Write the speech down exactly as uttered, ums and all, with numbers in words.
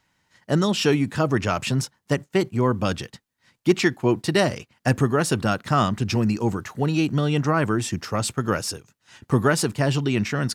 And they'll show you coverage options that fit your budget. Get your quote today at Progressive dot com to join the over twenty-eight million drivers who trust Progressive. Progressive Casualty Insurance